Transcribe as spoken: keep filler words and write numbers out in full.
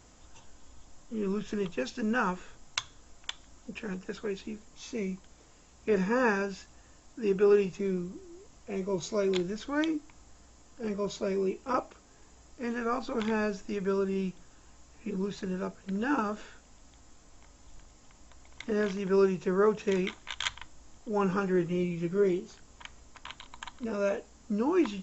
You loosen it just enough, and turn it this way so you can see. It has the ability to angle slightly this way, angle slightly up, and it also has the ability, if you loosen it up enough, it has the ability to rotate one hundred eighty degrees. Now that noise